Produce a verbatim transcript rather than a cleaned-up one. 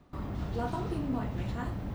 เราต้องพิมพ์บ่อยไหมคะ